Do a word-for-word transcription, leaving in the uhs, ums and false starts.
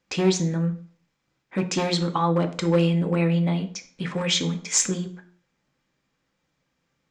tears in them. Her tears were all wiped away in the weary night before she went to sleep.